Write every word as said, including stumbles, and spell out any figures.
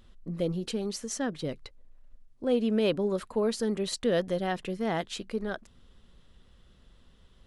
Then he changed the subject. Lady Mabel, of course, understood that after that she could not